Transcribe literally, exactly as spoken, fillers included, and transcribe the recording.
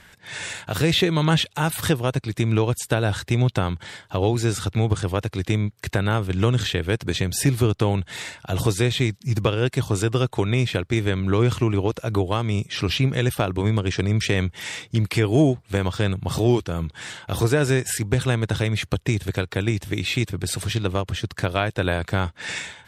אחרי שממש אף חברת תקליטים לא רצתה להחתים אותם, הרוזז חתמו בחברת תקליטים קטנה ולא נחשבת בשם סילברטון על חוזה שהתברר כחוזה דרקוני שעל פיו הם לא יכלו לראות אגורה מ-שלושים אלף האלבומים הראשונים שהם ימכרו, והם אכן מכרו אותם. החוזה הזה סיבך להם את החיים משפטית וכלכלית ואישית, ובסופו של דבר פשוט קרע את הלהקה.